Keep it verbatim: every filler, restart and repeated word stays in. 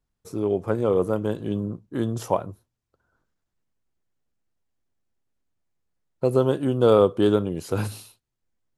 是我朋友有在那边晕晕船，他这边晕了别的女生。